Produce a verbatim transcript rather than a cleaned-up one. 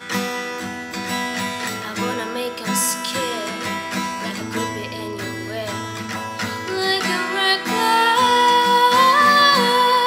I wanna make them scared, like a groupie anywhere, like a record.